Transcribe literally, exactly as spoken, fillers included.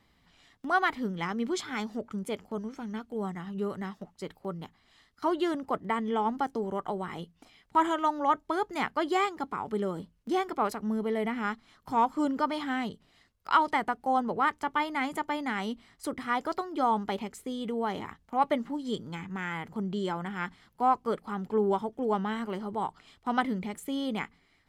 เมื่อมาถึงแล้วมีผู้ชาย หกถึงเจ็ด คนผู้ฟังน่ากลัวนะเยอะนะ หกเจ็ด คนเนี่ยเขายืนกดดันล้อมประตูรถเอาไว้พอเธอลงรถปุ๊บเนี่ยก็แย่งกระเป๋าไปเลยแย่งกระเป๋าจากมือไปเลยนะคะขอคืนก็ไม่ให้เอาแต่ตะโกนบอกว่าจะไปไหนจะไปไหนสุดท้ายก็ต้องยอมไปแท็กซี่ด้วยอ่ะเพราะว่าเป็นผู้หญิงไงมาคนเดียวนะคะก็เกิดความกลัวเขากลัวมากเลยเขาบอกพอมาถึงแท็กซี่เนี่ย